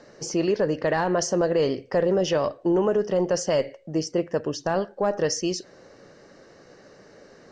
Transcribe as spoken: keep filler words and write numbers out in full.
Domicili radicarà a Massamagrell, carrer Major, número trenta-set, districte postal quatre sis u.